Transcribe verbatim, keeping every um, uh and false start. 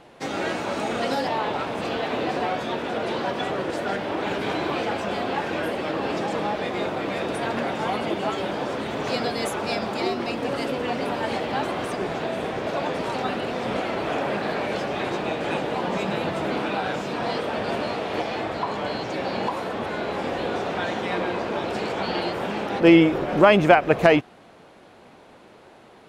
Y entonces eh, tienen veintitrés diferentes analíticas. The range of applications